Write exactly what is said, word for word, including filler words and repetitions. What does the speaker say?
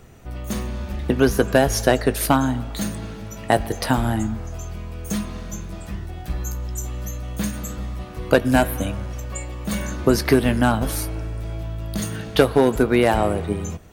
It was the best I could find at the time. But nothing was good enough to hold the reality